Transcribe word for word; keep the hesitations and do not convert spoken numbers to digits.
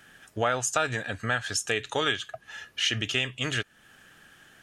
While studying at Memphis State College, she became interested